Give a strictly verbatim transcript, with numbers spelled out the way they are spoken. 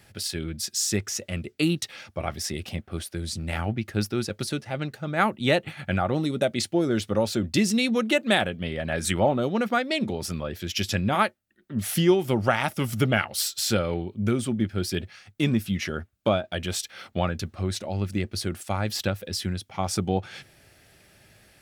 episodes six and eight, but obviously I can't post those now because those episodes haven't come out yet. And not only would that be spoilers, but also Disney would get mad at me. And as you all know, one of my main goals in life is just to not feel the wrath of the mouse. So those will be posted in the future, but I just wanted to post all of the episode five stuff as soon as possible.